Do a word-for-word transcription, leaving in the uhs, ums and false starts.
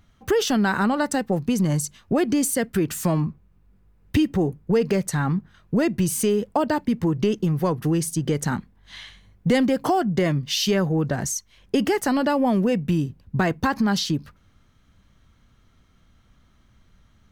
Operation na another type of business where they separate from people wey get am, wey be say other people they involved wey still get am. Them they call them shareholders. E get another one wey be by partnership.